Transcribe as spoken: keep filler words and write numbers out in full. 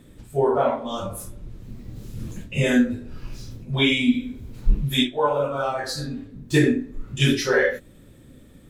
for about a month. And we, the oral antibiotics didn't, didn't do the trick.